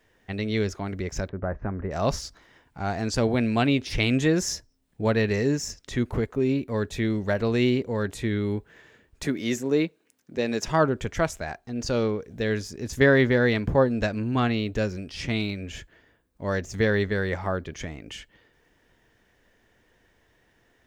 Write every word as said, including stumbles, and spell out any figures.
handing you is going to be accepted by somebody else. Uh, and so when money changes what it is too quickly or too readily or too too easily, then it's harder to trust that. And so there's it's very, very important that money doesn't change, or it's very, very hard to change.